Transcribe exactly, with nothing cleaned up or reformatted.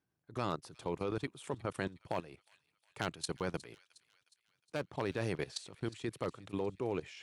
A glance had told her that it was from her friend Polly, Countess of Weatherby. That Polly Davis, of whom she had spoken to Lord Dawlish